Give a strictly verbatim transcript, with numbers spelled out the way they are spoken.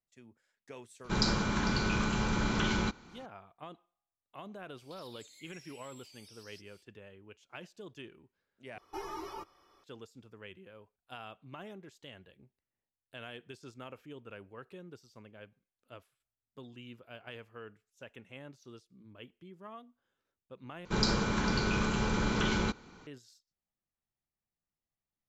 to go certain. Yeah, on on that as well. Like, even if you are listening to the radio today, which I still do. Yeah. Still listen to the radio. Uh, my understanding, and I this is not a field that I work in. This is something I I've, believe I, I have heard secondhand, so this might be wrong. But my is